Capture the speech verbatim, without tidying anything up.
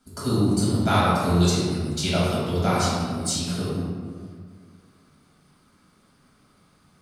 客户这么大的客户，而且我们接到很多大型的国际客户，